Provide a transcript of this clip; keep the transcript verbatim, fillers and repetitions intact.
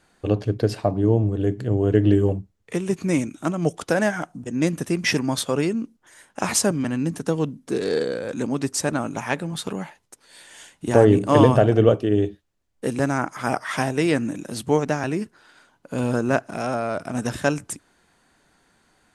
الغلط اللي بتسحب يوم ولج- ورجل يوم. الاتنين، انا مقتنع بان انت تمشي المسارين احسن من ان انت تاخد آه، لمدة سنة ولا حاجة مسار واحد. يعني طيب اللي انت اه عليه دلوقتي ايه؟ اللي انا ح- حاليا الاسبوع ده عليه، آه لا، آه انا دخلت